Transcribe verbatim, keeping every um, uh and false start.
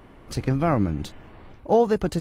environment. All the